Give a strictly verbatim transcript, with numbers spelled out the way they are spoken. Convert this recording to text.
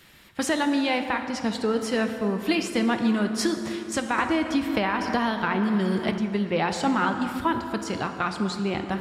For selvom I A faktisk har stået til at få flest stemmer i noget tid, så var det de færreste, der havde regnet med, at de ville være så meget i front, fortæller Rasmus Leander.